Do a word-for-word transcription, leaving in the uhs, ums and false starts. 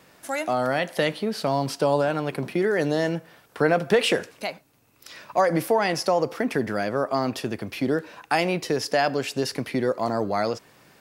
For you. All right, thank you. So I'll install that on the computer and then print up a picture. Okay. All right, before I install the printer driver onto the computer, I need to establish this computer on our wireless